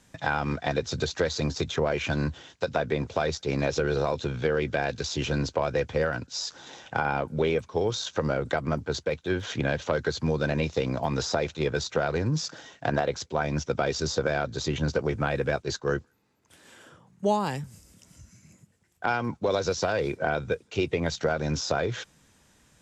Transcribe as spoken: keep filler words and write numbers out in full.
Um, and it's a distressing situation that they've been placed in as a result of very bad decisions by their parents. Uh, we, of course, from a government perspective, you know, focus more than anything on the safety of Australians, and that explains the basis of our decisions that we've made about this group. Why? Um, well, as I say, uh, the, keeping Australians safe